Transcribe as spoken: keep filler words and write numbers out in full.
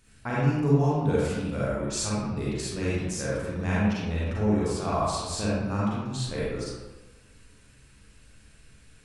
I mean the wander fever which suddenly displayed itself in managing editorial staffs of certain London newspapers.